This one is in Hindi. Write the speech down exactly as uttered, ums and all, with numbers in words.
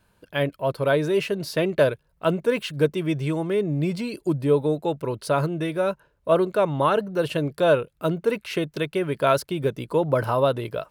एंड ऑथोराइज़ेशन सेंटर अंतरिक्ष गतिविधियों में निजी उद्योगों को प्रोत्साहन देगा और उनका मार्गदर्शन कर अंतरिक्ष क्षेत्र के विकास की गति को बढ़ावा देगा।